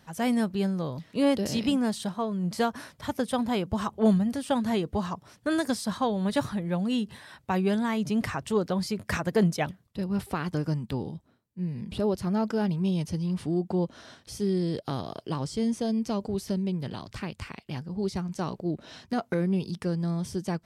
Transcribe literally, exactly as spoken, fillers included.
卡在那边了，因为疾病的时候你知道他的状态也不好，我们的状态也不好，那那个时候我们就很容易把原来已经卡住的东西卡得更僵，对，会发得更多。嗯，所以我肠道个案里面也曾经服务过是呃老先生照顾生病的老太太，两个互相照顾，那儿女一个呢是在